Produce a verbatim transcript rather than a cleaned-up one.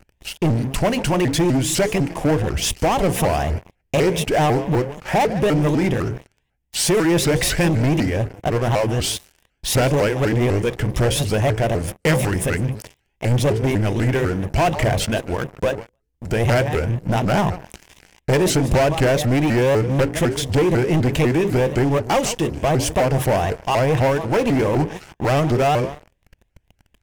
In twenty twenty-two's second quarter, Spotify edged out what had been the leader, SiriusXM Media. I don't know how this satellite radio that compresses the heck out of everything ends up being a leader in the podcast network, but they had been, not now. Edison Podcast Media metrics data indicated that they were ousted by Spotify. iHeartRadio rounded out